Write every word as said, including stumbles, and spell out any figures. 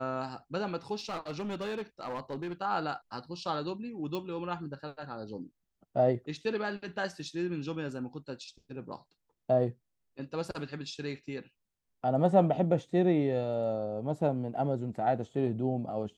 بدل ما تخش على جوميا دايركت او على التطبيق بتاعها، لا هتخش على دوبلي، ودوبلي يقوم راح مدخلك على جوميا. ايوه اشتري بقى اللي انت عايز تشتريه من جوميا زي ما كنت هتشتري براحتك. ايوه انت مثلا بتحب تشتري كتير؟ انا مثلا بحب اشتري آه، مثلا من امازون، ساعات اشتري هدوم او